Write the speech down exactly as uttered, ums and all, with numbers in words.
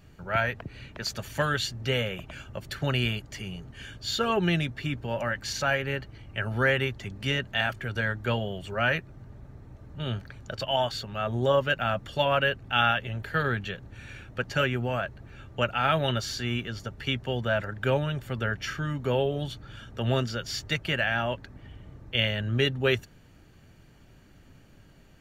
right? It's the first day of twenty eighteen. So many people are excited and ready to get after their goals, right? Hmm, that's awesome. I love it. I applaud it. I encourage it. But tell you what, what I want to see is the people that are going for their true goals, the ones that stick it out, and midway through